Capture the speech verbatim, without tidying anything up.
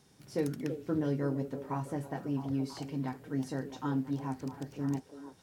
So you're familiar with the process that we've used to conduct research on behalf of procurement